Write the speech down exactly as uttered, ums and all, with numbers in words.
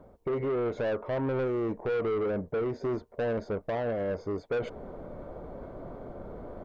Figures are commonly quoted in basis points in finance, especially